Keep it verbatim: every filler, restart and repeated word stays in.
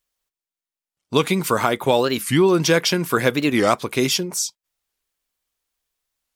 Looking for high-quality fuel injection for heavy-duty applications?